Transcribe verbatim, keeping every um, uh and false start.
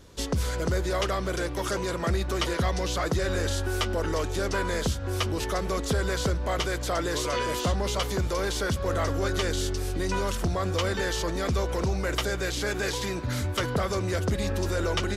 En media hora me recoge mi hermanito y llegamos a Yeles, por los Llévenes, buscando cheles en par de chales. Estamos haciendo eses por Argüelles, niños fumando L's, soñando con un Mercedes E D sin infectado en mi espíritu del hombre.